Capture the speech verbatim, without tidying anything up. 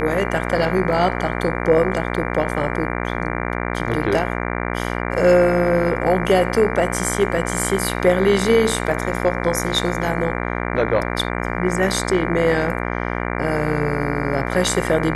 Ouais, tarte à la rhubarbe, tarte aux pommes, tarte aux porc, enfin un peu tout type okay. de tarte. Euh, en gâteau, pâtissier, pâtissier super léger, je suis pas très forte dans ces choses-là, non. D'accord. Je peux les acheter, mais euh, euh, après je sais faire des